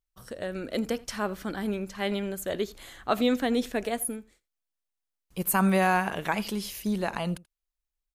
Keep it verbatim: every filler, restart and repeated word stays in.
ähm, entdeckt habe von einigen Teilnehmern. Das werde ich auf jeden Fall nicht vergessen. Jetzt haben wir reichlich viele Eindrücke